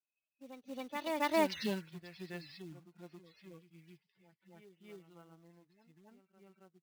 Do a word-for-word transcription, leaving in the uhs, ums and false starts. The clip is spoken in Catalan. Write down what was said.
Diventa reaccions.